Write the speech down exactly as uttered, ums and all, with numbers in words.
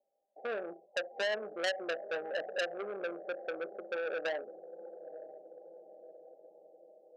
Queens performed bloodletting at every major political event.